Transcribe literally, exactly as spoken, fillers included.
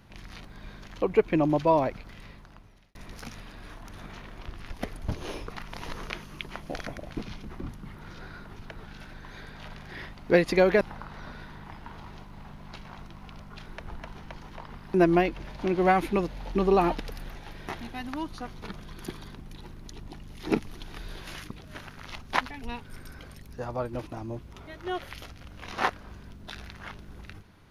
Stop dripping on my bike. Oh. Ready to go again? And then mate, I'm going to go around for another another lap. Can you find the water? Drink that. Yeah, I've had enough now, Mum. Get enough.